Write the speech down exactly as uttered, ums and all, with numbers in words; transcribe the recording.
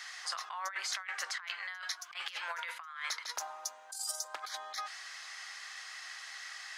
are already starting to tighten up and get more defined.